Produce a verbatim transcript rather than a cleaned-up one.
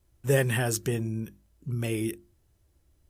then has been made